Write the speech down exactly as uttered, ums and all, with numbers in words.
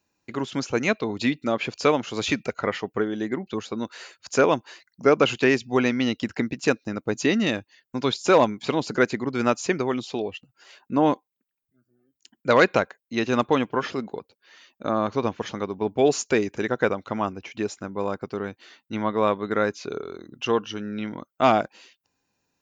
Игру смысла нету. Удивительно вообще в целом, что защита так хорошо провели игру, потому что, ну, в целом, когда даже у тебя есть более-менее какие-то компетентные нападения, ну, то есть в целом все равно сыграть игру двенадцать семь довольно сложно. Но давай так, я тебе напомню прошлый год. А, Кто там в прошлом году был? Ball State или какая там команда чудесная была, которая не могла обыграть э, Джорджию? Не... мо- А,